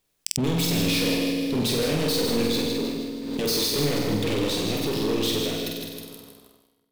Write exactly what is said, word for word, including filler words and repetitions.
No obstant això, considerem el següent exemple, el sistema de control de semàfors de velocitat.